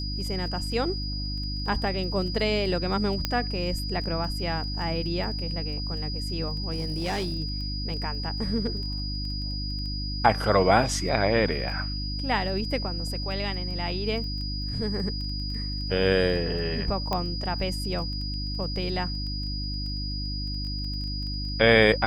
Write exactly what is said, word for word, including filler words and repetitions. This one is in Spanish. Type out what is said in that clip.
hice natación, hasta que encontré lo que más me gusta, que es la acrobacia aérea, que es la que con la que sigo hoy en día y me encanta. Acrobacia aérea. Claro, ¿viste cuando se cuelgan en el aire? eh... Tipo con trapecio o tela. Eh,